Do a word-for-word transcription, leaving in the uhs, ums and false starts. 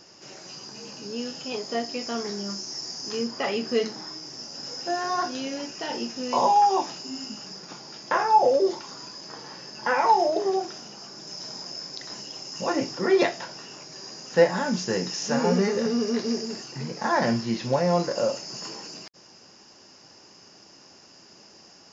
You cancer ke tahun mana? You thought you could. Uh, you thought you could. Oh! Ow! Ow! What a grip! See, I'm so excited. I am just wound up.